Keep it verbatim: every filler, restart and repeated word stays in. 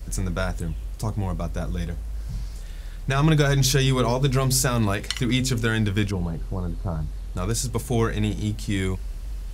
It's in the bathroom. Talk more about that later. Now I'm going to go ahead and show you what all the drums sound like through each of their individual mics, one at a time. Now this is before any E Q